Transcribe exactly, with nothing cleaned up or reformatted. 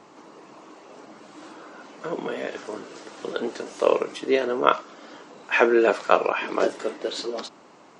هم ما يعرفون. والله أنت تطور كذي، أنا مع حبل الله في قال راح ما أذكر الدرس الأصل.